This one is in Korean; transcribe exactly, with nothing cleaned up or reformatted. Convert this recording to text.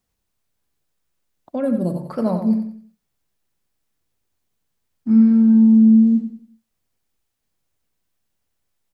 허리보다 더 크다고? 음,